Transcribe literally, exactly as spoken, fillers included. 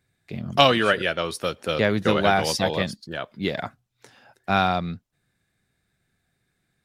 game. I'm oh, you're sure. right. Yeah, that was the, the yeah, it was the last second. Yeah, yeah. Um,